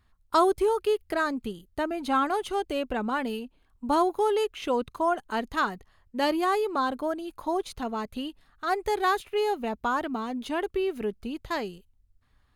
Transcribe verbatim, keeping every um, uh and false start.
ઔદ્યોગિક ક્રાંતિ, તમે જાણો છો તે પ્રમાણે ભૌગોલિક શોધખોળ અર્થાત્ દરિયાઈ માર્ગોની ખોજ થવાથી આંતરરાષ્ટ્રીય વેપારમાં ઝડપી વૃદ્ધિ થઈ.